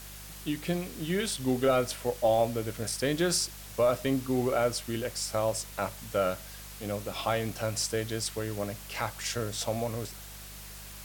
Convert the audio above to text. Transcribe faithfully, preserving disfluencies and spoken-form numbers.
You can use Google Ads for all the different stages, but I think Google Ads really excels at the, you know, the high intent stages where you want to capture someone who's